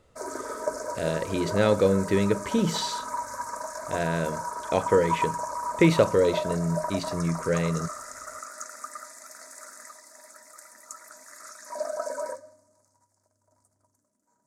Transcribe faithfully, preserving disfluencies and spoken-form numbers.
Uh, he is now going doing a peace um, operation, peace operation in eastern Ukraine. And